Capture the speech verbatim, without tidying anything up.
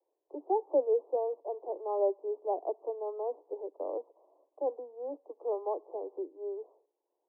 Research solutions and technologies like autonomous vehicles can be used to promote transit use.